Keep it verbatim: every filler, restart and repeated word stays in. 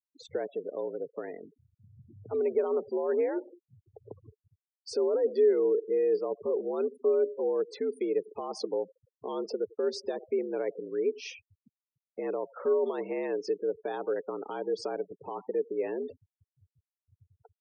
stretches over the frame. I'm going to get on the floor here. So what I do is I'll put one foot or two feet, if possible, onto the first deck beam that I can reach, and I'll curl my hands into the fabric on either side of the pocket at the end.